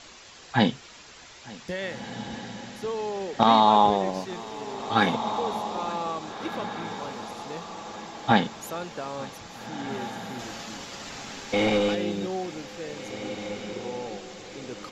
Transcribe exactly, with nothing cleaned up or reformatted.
はい。で、So, we are あ direction あ、はい。because um, if I'm being honest ね、はい。Sundance feels really good. I えー know the fans are going to grow in the